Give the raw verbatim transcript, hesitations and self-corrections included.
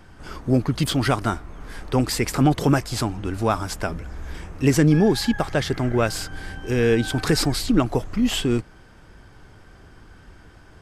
où on cultive son jardin. Donc c'est extrêmement traumatisant de le voir instable. Les animaux aussi partagent cette angoisse. Euh, ils sont très sensibles, encore plus. Euh,